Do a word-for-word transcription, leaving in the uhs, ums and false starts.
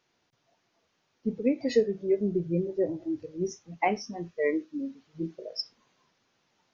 Die britische Regierung behinderte und unterließ in einzelnen Fällen mögliche Hilfeleistungen.